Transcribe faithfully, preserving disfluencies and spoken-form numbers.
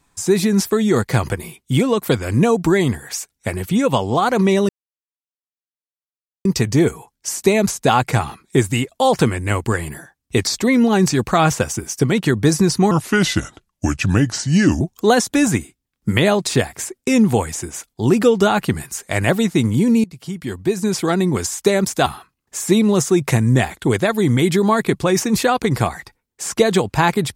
Decisions for your company. You look for the no-brainers. And if you have a lot of mailing to do, Stamps dot com is the ultimate no-brainer. It streamlines your processes to make your business more efficient, which makes you less busy. Mail checks, invoices, legal documents, and everything you need to keep your business running with Stamps dot com. Seamlessly connect with every major marketplace and shopping cart. Schedule package